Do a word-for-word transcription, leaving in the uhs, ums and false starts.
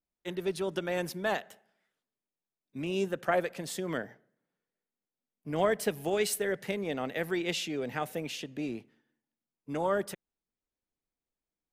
individual demands met, me, the private consumer, nor to voice their opinion on every issue and how things should be, nor to